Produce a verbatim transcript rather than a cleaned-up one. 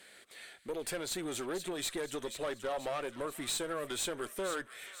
Middle Tennessee was originally scheduled to play Belmont at Murphy Center on December third.